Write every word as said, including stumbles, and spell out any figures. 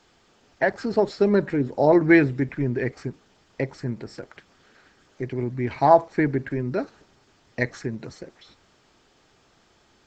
axis of symmetry is always between the x, x-intercept. It will be halfway between the x-intercepts.